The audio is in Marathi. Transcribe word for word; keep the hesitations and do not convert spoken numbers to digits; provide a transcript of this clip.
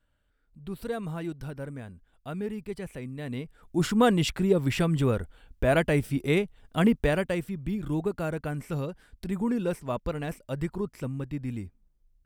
दुसऱ्या महायुद्धादरम्यान, अमेरिकेच्या सैन्याने उष्मा निष्क्रिय विषमज्वर, पॅराटाइफी ए आणि पॅराटाइफी बी रोगकारकांसह त्रिगुणी लस वापरण्यास अधिकृत संमती दिली.